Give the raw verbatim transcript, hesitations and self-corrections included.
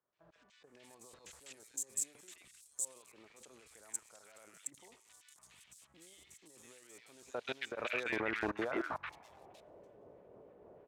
Tenemos dos opciones, NetMusic, todo lo que nosotros le queramos cargar al equipo, y NetRadio, son estaciones de radio a nivel mundial.